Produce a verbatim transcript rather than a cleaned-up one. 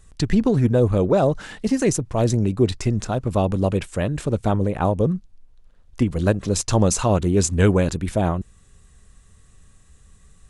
To people who know her well, it is a surprisingly good tintype of our beloved friend for the family album. The relentless Thomas Hardy is nowhere to be found.